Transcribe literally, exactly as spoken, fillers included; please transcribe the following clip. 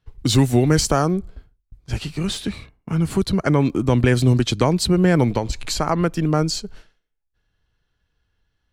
zo voor mij staan. Dan zeg ik rustig, aan een foto. En dan, dan blijven ze nog een beetje dansen bij mij. En dan dans ik samen met die mensen.